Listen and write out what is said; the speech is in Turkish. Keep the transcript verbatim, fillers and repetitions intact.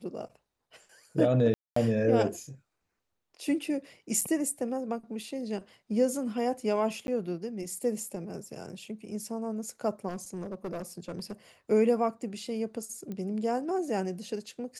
Yani yani Ya evet. çünkü ister istemez bak bir şey diyeceğim. Yazın hayat yavaşlıyordur değil mi? İster istemez yani. Çünkü insanlar nasıl katlansınlar o kadar sıcak. Mesela öğle vakti bir şey yapasın benim gelmez yani dışarı çıkmak